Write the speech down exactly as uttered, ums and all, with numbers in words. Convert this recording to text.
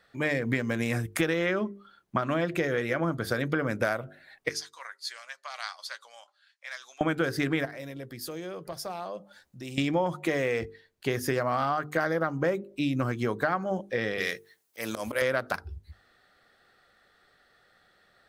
Me, bienvenidas. Creo, Manuel, que deberíamos empezar a implementar esas correcciones para, o sea, como en algún momento decir, mira, en el episodio pasado dijimos que, que se llamaba Caleran Beck y nos equivocamos, eh, el nombre era tal.